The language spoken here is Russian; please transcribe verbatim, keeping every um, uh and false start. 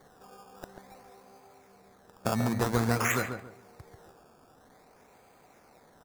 А ну давай назад.